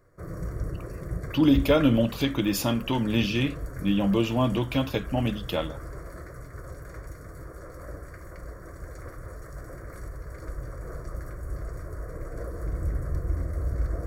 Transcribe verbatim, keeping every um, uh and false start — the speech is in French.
Tous les cas ne montraient que des symptômes légers n'ayant besoin d'aucun traitement médical.